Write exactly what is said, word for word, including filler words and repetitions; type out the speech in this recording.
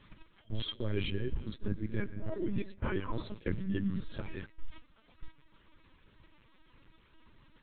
François Agé possède également une expérience en cabinet ministériel.